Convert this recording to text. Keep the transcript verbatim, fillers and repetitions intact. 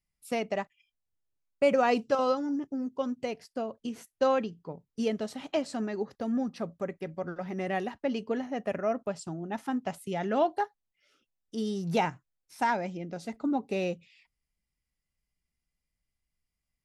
etcétera. Pero hay todo un, un contexto histórico y entonces eso me gustó mucho porque por lo general las películas de terror pues son una fantasía loca y ya, ¿sabes? Y entonces como que